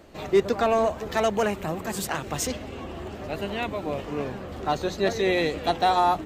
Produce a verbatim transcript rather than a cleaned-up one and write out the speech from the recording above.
Itu kalau kalau boleh tahu kasus apa sih? Kasusnya apa, Bos? Kasusnya sih kata